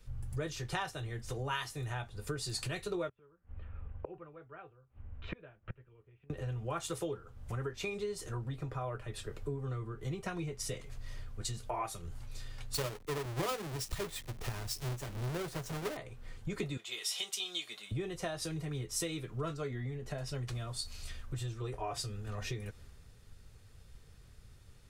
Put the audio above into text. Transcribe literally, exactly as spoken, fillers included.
register task down here, it's the last thing that happens. The first is connect to the web server, open a web browser to that particular location, and then watch the folder. Whenever it changes, it'll recompile our TypeScript over and over anytime we hit save, which is awesome. So it'll run this TypeScript task anytime. You notice that's an array. You could do J S hinting, you could do unit tests. So anytime you hit save, it runs all your unit tests and everything else, which is really awesome, and I'll show you in a